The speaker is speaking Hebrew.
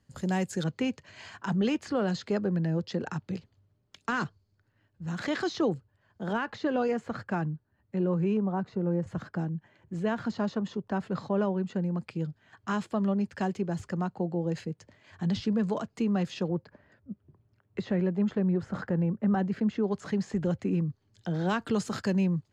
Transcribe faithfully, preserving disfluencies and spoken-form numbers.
מבחינה יצירתית, אמליץ לו להשקיע במניות של אפל. אה, והכי חשוב, רק שלא יהיה שחקן. אלוהים, רק שלא יהיה שחקן. זה החשש המשותף לכל ההורים שאני מכיר. אף פעם לא נתקלתי בהסכמה כה גורפת. אנשים מבועטים מהאפשרות שהילדים שלהם יהיו שחקנים. הם מעדיפים שיהיו רוצחים סדרתיים. רק לא שחקנים.